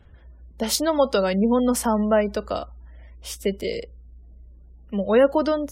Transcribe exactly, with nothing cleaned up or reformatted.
だしの素が日本のさんばいとかしてて、もう親子丼